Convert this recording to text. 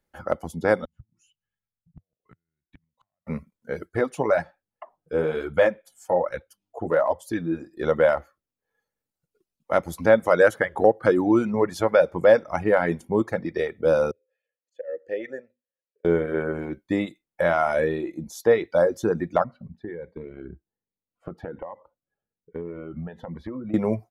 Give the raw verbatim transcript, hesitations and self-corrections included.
repræsentanternes hus. Øh, Peltola øh, vandt for at kunne være opstillet, eller være repræsentant for Alaska en kort periode. Nu har de så været på valg, og her har hendes modkandidat været Sarah Palin. Øh, det er en stat, der altid er lidt langsom til at øh, få talt op. Øh, men som det ser ud lige nu,